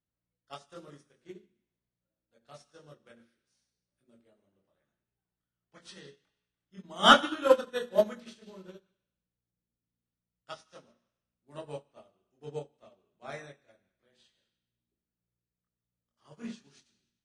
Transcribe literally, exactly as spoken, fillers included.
Customer is the king, the customer benefits എന്നൊക്കെയാണ് നമ്മൾ പറയുന്നത്. പക്ഷേ ഈ മാധ്യമ ലോകത്തെ കോമ്പറ്റീഷൻ കൊണ്ട് കസ്റ്റമർ, ഗുണഭോക്താവ്, ഉപഭോക്താവ്, വായനക്കാരൻ, പ്രേക്ഷകൻ അവര് സൂക്ഷിച്ചു.